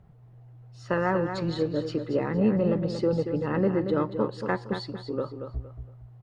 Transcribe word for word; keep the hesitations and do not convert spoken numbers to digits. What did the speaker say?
Sarà ucciso da Cipriani nella missione finale del gioco Scacco Siculo.